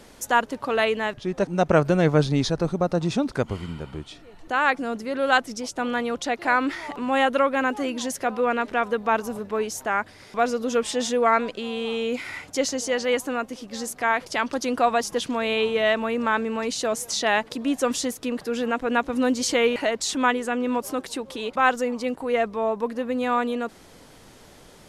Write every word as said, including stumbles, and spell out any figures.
starty kolejne. Czyli tak naprawdę najważniejsza to chyba ta dziesiątka powinna być. Tak, no od wielu lat gdzieś tam na nią czekam. Moja droga na te igrzyska była naprawdę bardzo wyboista. Bardzo dużo przeżyłam i cieszę się, że jestem na tych igrzyskach. Chciałam podziękować też mojej, mojej mamie, mojej siostrze, kibicom wszystkim, którzy na, na pewno dzisiaj trzymali za mnie mocno kciuki. Bardzo im dziękuję, bo, bo gdyby nie oni, no